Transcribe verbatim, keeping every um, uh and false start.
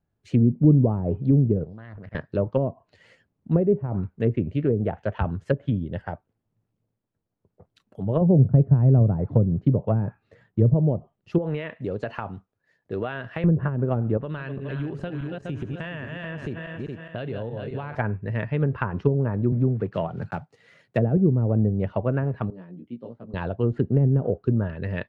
ชีวิตวุ่นวายยุ่งเหยิงมากนะฮะแล้วก็ไม่ได้ทำในสิ่งที่ตัวเองอยากจะทำสักทีนะครับผมก็คงคล้ายๆเราหลายคนที่บอกว่าเดี๋ยวพอหมดช่วงเนี้ยเดี๋ยวจะทำหรือว่าให้มันผ่านไปก่อนเดี๋ยวประมาณอายุสักสี่สิบห้า ห้าสิบแล้วเดี๋ยวว่ากันนะฮะให้มันผ่านช่วงงานยุ่งๆไปก่อนนะครับแต่แล้วอยู่มาวันนึงเนี่ยเขาก็นั่งทำงานอยู่ที่โต๊ะทำงานแล้วก็รู้สึกแน่นหน้าอกขึ้นมานะฮะ